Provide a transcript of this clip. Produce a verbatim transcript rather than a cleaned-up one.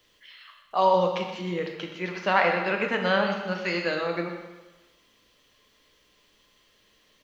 اه كتير كتير بصراحة، يعني لدرجة ان انا حاسة نفسي ايه ده، انا مجنون.